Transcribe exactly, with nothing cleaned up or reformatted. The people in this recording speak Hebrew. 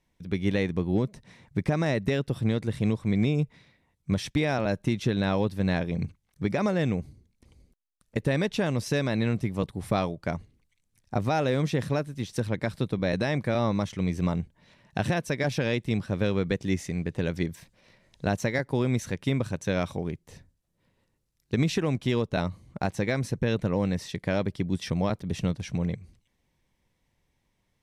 בגיל ההתבגרות, וכמה היעדר תוכניות לחינוך מיני משפיע על העתיד של נערות ונערים, וגם עלינו. את האמת שהנושא מעניין אותי כבר תקופה ארוכה. אבל היום שהחלטתי שצריך לקחת אותו בידיים קרה ממש לא מזמן. אחרי הצגה שראיתי עם חבר בבית ליסין בתל אביב. להצגה קוראים משחקים בחצר האחורית. למי שלא מכיר אותה, ההצגה מספרת על אונס שקרה בקיבוץ שומרת בשנות ה-שמונים.